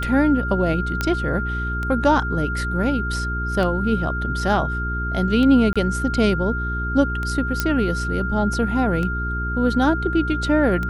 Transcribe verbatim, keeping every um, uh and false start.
turned away to titter, forgot Lake's grapes, so he helped himself, and leaning against the table, looked superciliously upon Sir Harry, who was not to be deterred